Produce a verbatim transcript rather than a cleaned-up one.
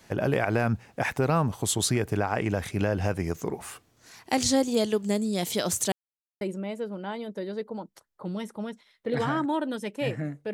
الإعلام احترام خصوصية العائلة خلال هذه الظروف. الجالية اللبنانية في أستراليا seis meses, un año, entonces yo soy como, ¿cómo es? ¿Cómo es? Pero digo, ah, amor, no sé qué.